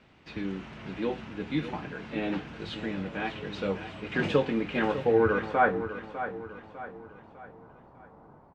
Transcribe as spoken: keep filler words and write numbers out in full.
to the, view, the viewfinder and the screen in the back here. So if you're tilting the camera forward or side,